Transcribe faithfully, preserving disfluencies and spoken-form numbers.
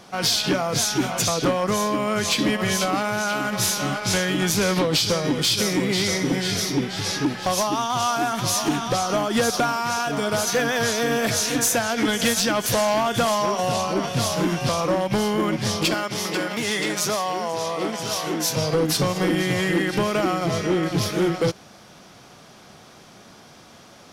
اشک از تدارک میبینن نیزه و شمشیر آقا برای بدرقه سرمگه جفا دار برامون کم نمیذار سر تو میبرن